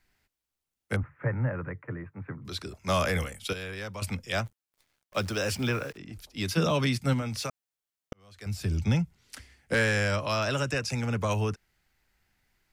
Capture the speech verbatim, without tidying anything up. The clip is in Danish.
Hvem fanden er det, der ikke kan læse den simple besked? Nå, anyway, så jeg er bare sådan, ja. Og det er sådan lidt irriteret afvisende, men så vil jeg også gerne sælge den, ikke? Øh, og allerede der tænker man i baghovedet,